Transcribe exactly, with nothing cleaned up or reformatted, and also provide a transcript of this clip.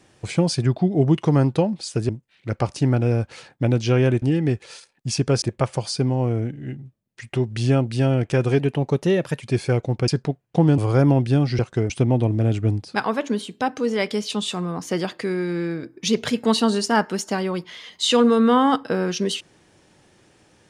confiance. Et du coup, au bout de combien de temps, c'est-à-dire la partie mana- managériale est niée, mais il s'est passé pas forcément euh, plutôt bien, bien cadré de ton côté. Après, tu t'es fait accompagner. C'est pour combien de vraiment bien, je veux dire, que justement dans le management? Bah, en fait, je me suis pas posé la question sur le moment. C'est-à-dire que j'ai pris conscience de ça a posteriori. Sur le moment, euh, je me suis